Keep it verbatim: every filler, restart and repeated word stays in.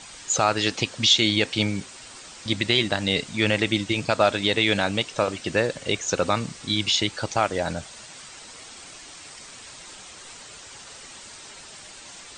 sadece tek bir şeyi yapayım gibi değil de hani yönelebildiğin kadar yere yönelmek tabii ki de ekstradan iyi bir şey katar yani.